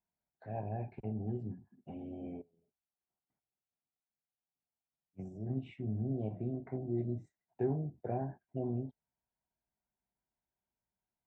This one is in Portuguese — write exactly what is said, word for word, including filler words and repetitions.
Caraca, é mesmo. É, Exame Chunin é bem quando eles estão pra realmente.